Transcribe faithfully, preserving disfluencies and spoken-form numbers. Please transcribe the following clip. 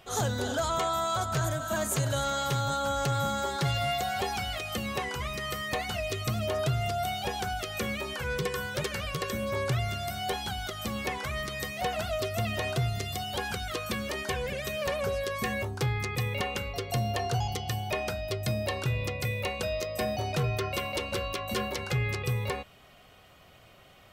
अल्लाह कर फैसला